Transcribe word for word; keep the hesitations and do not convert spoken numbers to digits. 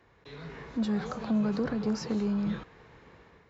джой в каком году родился ленин